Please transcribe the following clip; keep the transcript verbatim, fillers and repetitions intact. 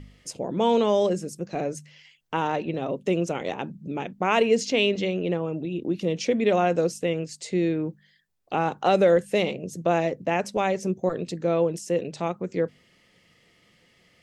it's hormonal? Is this because, uh, you know, things aren't, uh, my body is changing, you know, and we, we can attribute a lot of those things to uh, other things, but that's why it's important to go and sit and talk with your